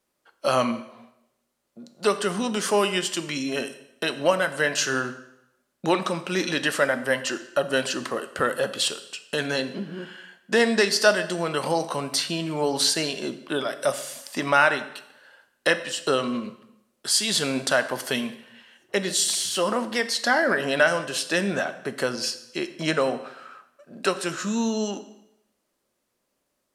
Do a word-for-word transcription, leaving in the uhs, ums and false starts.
Um, Doctor Who before used to be a, a one adventure, one completely different adventure adventure per, per episode, and then mm-hmm. then they started doing the whole continual same, like a thematic episode, um, season type of thing, and it sort of gets tiring, and I understand that because it, you know, Doctor Who